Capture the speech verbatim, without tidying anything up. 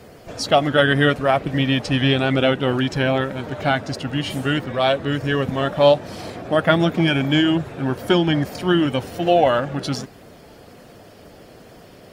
Scott McGregor here with Rapid Media T V, and I'm at Outdoor Retailer at the K A C Distribution booth, the Riot booth here with Mark Hall. Mark, I'm looking at a new, and we're filming through the floor, which is